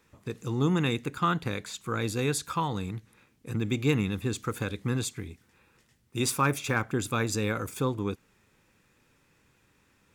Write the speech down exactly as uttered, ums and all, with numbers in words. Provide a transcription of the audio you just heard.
that illuminate the context for Isaiah's calling and the beginning of his prophetic ministry. These five chapters of Isaiah are filled with